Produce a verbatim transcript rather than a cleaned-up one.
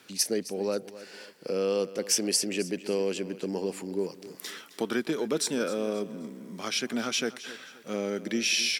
přísnej pohled, tak si myslím, že by to, že by to mohlo fungovat. Podryty obecně, hašek, nehašek, když